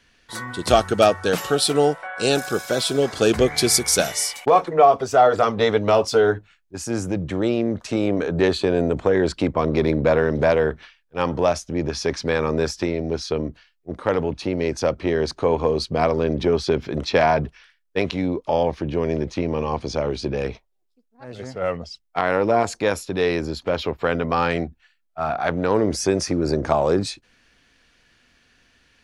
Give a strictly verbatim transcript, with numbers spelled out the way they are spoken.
to talk about their personal and professional playbook to success. Welcome to Office Hours. I'm David Meltzer. This is the Dream Team edition, and the players keep on getting better and better. And I'm blessed to be the sixth man on this team with some incredible teammates up here as co-hosts, Madeline, Joseph, and Chad. Thank you all for joining the team on Office Hours today. Thanks for having us. All right, our last guest today is a special friend of mine. Uh, I've known him since he was in college.